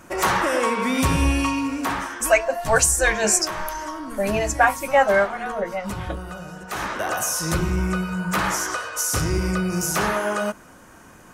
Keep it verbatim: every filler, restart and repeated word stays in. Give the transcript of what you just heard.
It's like the forces are just bringing us back together over and over again. That seems, seems